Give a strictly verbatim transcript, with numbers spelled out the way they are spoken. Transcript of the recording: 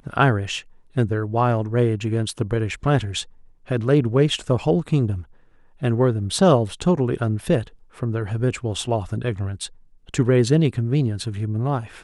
The Irish, in their wild rage against the British planters, had laid waste the whole kingdom, and were themselves totally unfit, from their habitual sloth and ignorance, to raise any convenience of human life.